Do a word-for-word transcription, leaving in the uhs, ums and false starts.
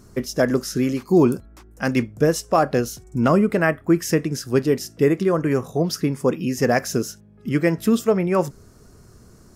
It's that looks really cool. And the best part is, now you can add quick settings widgets directly onto your home screen for easier access. You can choose from any of